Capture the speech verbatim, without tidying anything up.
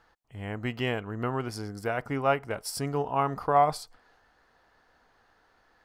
and begin. Remember, this is exactly like that single arm cross.